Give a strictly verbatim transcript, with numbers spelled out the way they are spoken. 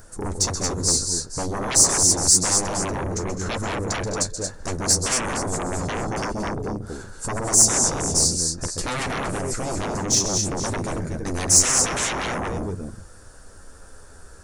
Forticles, the losses started to recover debt that was done for all people. For the Syrians had carried the three hundred children of Jacob in their side with them.